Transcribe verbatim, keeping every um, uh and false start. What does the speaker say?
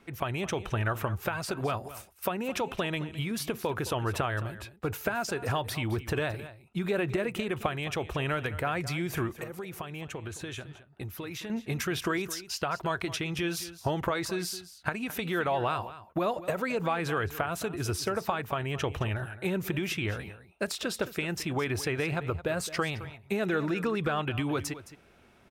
Financial planner from Facet Wealth. Financial planning used to focus on retirement, but Facet helps you with today. You get a dedicated financial planner that guides you through every financial decision. Inflation, interest rates, stock market changes, home prices. How do you figure it all out? Well, every advisor at Facet is a certified financial planner and fiduciary. That's just a fancy way to say they have the best training, and they're legally bound to do what's